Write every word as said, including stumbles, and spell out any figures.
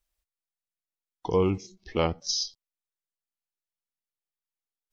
Golfplatz